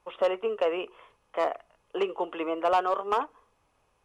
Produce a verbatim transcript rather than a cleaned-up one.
vostè li tinc que dir que l'incompliment de la norma